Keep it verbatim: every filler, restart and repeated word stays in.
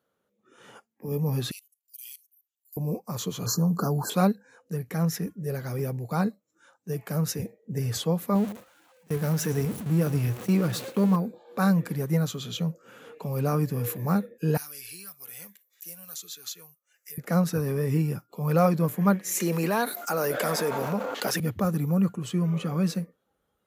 Podemos decir como asociación causal del cáncer de la cavidad bucal, del cáncer de esófago, del cáncer de vía digestiva, estómago, páncreas tiene asociación con el hábito de fumar. La vejiga, por ejemplo, tiene una asociación, el cáncer de vejiga con el hábito de fumar, similar a la del cáncer de pulmón. Casi que es patrimonio exclusivo muchas veces